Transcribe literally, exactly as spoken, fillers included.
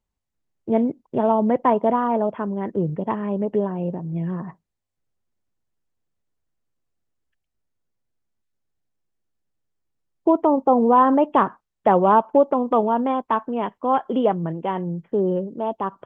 งั้นอย่าเราไม่ไปก็ได้เราทำงานอื่นก็ได้ไม่เป็นไรแบบเนี้ยค่ะพูดตรงๆว่าไม่กลับแต่ว่าพูดตรงๆว่าแม่ตั๊กเนี่ยก็เหลี่ยมเหมือนกันคือแม่ตั๊ก